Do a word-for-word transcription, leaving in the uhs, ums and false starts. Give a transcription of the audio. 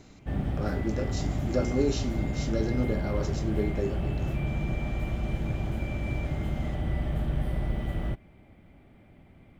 but without she without knowing, she she doesn't know that I was actually very tired on that day.